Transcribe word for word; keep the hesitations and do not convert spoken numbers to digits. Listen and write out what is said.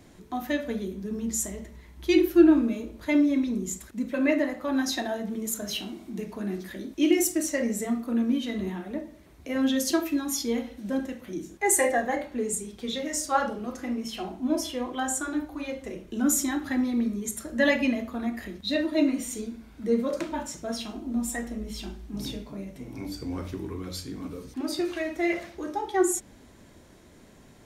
en février deux mille sept qu'il fut nommé Premier ministre. Diplômé de l'École nationale d'administration de Conakry, il est spécialisé en économie générale et en gestion financière d'entreprise. Et c'est avec plaisir que je reçois dans notre émission Monsieur Lassana Kouyaté, l'ancien Premier ministre de la Guinée-Conakry. Je vous remercie de votre participation dans cette émission, Monsieur Kouyaté. C'est moi qui vous remercie, madame. Monsieur Kouyaté, autant qu'ancien